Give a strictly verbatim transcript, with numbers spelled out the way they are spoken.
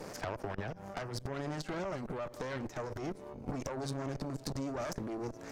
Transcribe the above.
California. I was born in Israel and grew up there in Tel Aviv. We always wanted to move to the U S to be with